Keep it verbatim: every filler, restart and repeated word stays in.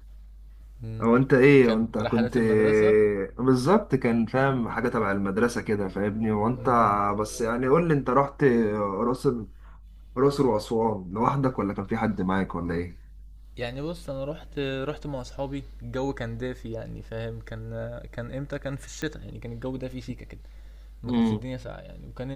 او انت ايه، كانت انت كنت رحلات المدرسة. بالظبط كان فاهم حاجه تبع المدرسه كده فاهمني وانت. مم. بس يعني قول لي انت رحت راس الأقصر وأسوان لوحدك ولا كان في حد معاك ولا ايه؟ يعني بص، انا رحت رحت مع اصحابي. الجو كان دافي يعني، فاهم؟ كان كان امتى؟ كان في الشتاء يعني، كان الجو دافي سيكا كده، ما كانتش امم. الدنيا ساقعة يعني. وكان